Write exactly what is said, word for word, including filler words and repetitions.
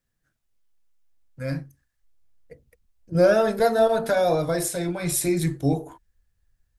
né? Não, ainda não, tá? Ela vai sair umas seis e pouco.